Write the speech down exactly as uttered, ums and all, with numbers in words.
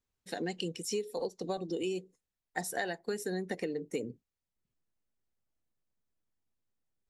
في اماكن كتير، فقلت برضو ايه، اسالك. كويس ان انت كلمتني.